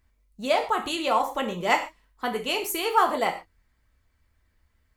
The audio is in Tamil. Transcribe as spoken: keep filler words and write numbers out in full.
ஏன்பா டிவி ஆஃப் பண்ணீங்க? அந்த கேம் சேவ் ஆகல.